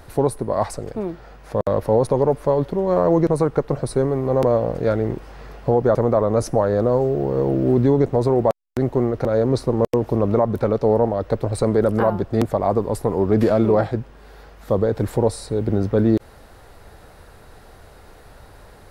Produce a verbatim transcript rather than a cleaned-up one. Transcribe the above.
فرص تبقى احسن يعني. فهو استغرب، فقلت له وجهه نظر الكابتن حسام ان انا ما يعني هو بيعتمد على ناس معينه ودي وجهه نظره. وبعدين كنا كان ايام مستر مارو كنا بنلعب بثلاثه ورا، مع الكابتن حسام بقينا بنلعب باثنين، فالعدد اصلا اوريدي قل واحد، فبقت الفرص بالنسبه لي